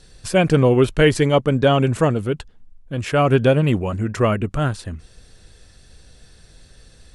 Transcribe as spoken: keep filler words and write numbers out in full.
The sentinel was pacing up and down in front of it, and shouted at anyone who tried to pass him.